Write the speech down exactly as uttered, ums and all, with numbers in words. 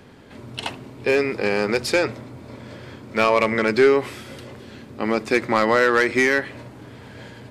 in, and it's in. Now what I'm going to do, I'm going to take my wire right here